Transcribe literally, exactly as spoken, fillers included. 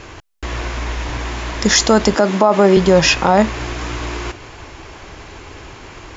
ты что ты как баба ведешь а